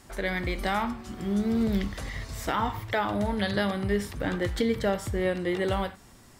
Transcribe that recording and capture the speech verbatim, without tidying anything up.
தர வேண்டியதான். சாஃப்டாகவும் நல்லா வந்து அந்த சில்லி சாஸு அந்த இதெல்லாம்